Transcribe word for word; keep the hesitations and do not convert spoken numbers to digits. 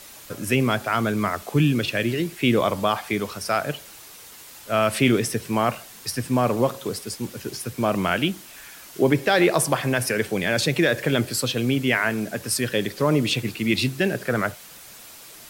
زي ما أتعامل مع كل مشاريعي، في له أرباح، في له خسائر، في له استثمار، استثمار وقت واستثمار مالي. وبالتالي أصبح الناس يعرفوني. أنا عشان كده أتكلم في السوشيال ميديا عن التسويق الإلكتروني بشكل كبير جدا، أتكلم عن